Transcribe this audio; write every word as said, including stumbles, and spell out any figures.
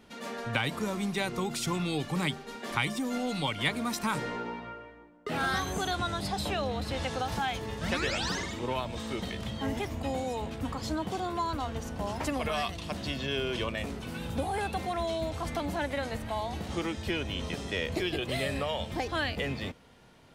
ライクアウィンジャートークショーも行い、会場を盛り上げました。車の車種を教えてください。キャデラックグロアムクーペ。結構昔の車なんですか？これははちじゅうよねん。どういうところをカスタムされてるんですか？フルきゅうじゅうにって言ってきゅうじゅうにねんのエンジン。